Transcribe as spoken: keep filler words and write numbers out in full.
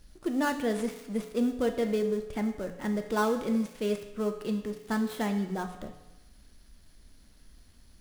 He could not resist this imperturbable temper, and the cloud in his face broke into sunshiny laughter.